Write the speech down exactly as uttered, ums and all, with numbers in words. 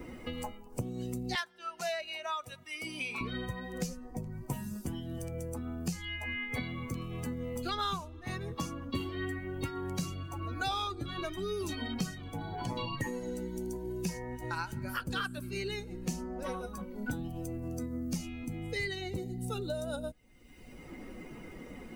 That's the way it ought to be. Come on, baby. I know you're in the mood. I got, I got the feeling, uh, feeling for love.